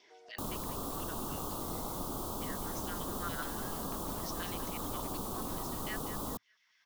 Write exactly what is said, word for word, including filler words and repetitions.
Entwicklung wurde und ja, was dann nochmal an Funktionalität draufgekommen ist in der